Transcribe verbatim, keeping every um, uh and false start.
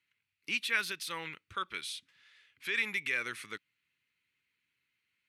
Each has its own purpose, fitting together for the